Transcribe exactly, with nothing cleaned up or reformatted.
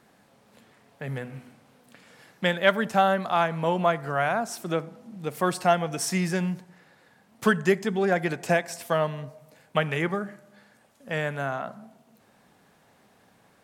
Amen. Man, every time I mow my grass for the, the first time of the season, predictably I get a text from my neighbor, and uh,